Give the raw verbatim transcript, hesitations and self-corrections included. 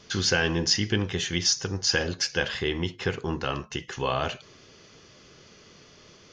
Zu seinen sieben Geschwistern zählt der Chemiker und Antiquar